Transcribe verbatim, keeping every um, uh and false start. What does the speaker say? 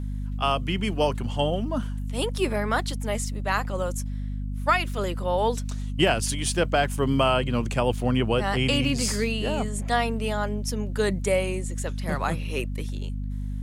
Uh, Bibi, welcome home. Thank you very much. It's nice to be back, although it's frightfully cold. Yeah, so you step back from, uh, you know, the California, what, uh, eighties? eighty degrees, yeah. ninety on some good days, except terrible. I hate the heat.